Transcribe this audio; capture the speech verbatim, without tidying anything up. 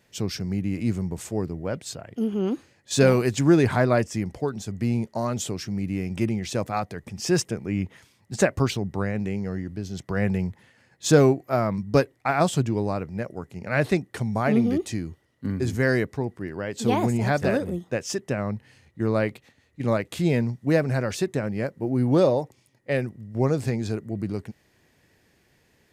social media even before the website. Mm-hmm. So it really highlights the importance of being on social media and getting yourself out there consistently. It's that personal branding or your business branding. So, um, but I also do a lot of networking, and I think combining mm-hmm. the two mm-hmm. is very appropriate, right? So yes, when you have absolutely. that that sit down, you're like, you know, like Kian, we haven't had our sit down yet, but we will. And one of the things that we'll be looking